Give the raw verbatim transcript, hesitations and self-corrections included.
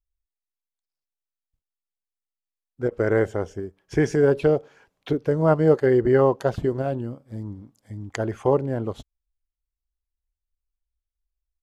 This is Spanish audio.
De pereza, sí. Sí, sí, de hecho, tu- tengo un amigo que vivió casi un año en, en California, en Los